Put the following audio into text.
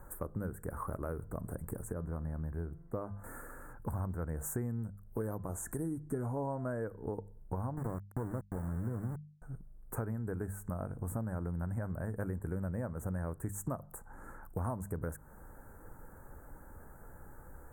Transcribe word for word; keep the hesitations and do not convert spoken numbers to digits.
för att nu ska jag skälla ut han, tänker jag. Så jag drar ner min ruta och han drar ner sin och jag bara skriker och har mig och, och han bara kollar på mig lugnt, tar in det, lyssnar och sen när jag lugnar ner mig, eller inte lugnar ner mig, sen när jag har tystnat och han ska börja